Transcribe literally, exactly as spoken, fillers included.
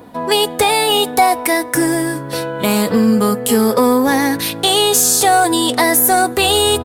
見ていたかくれんぼ今日は一緒に遊び